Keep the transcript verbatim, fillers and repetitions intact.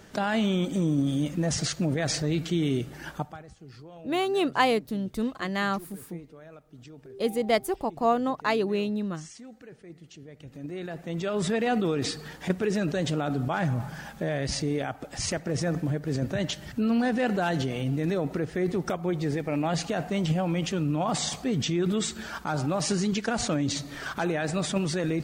Tá em, em nessas conversas aí que aparece o João. Menyim aye tuntum ana fufu. Ezedete kokko no aye wenyima. Se o prefeito tiver que atender, ele atende aos vereadores. Representante lá do bairro é, se a, se apresenta como representante, não é verdade, entendeu? O prefeito acabou de dizer para nós que atende realmente os nossos pedidos, as nossas indicações. Aliás, nós somos eleitos